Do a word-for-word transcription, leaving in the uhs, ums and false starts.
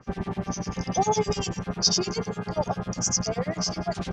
Well, she didn't go up the stairs. She went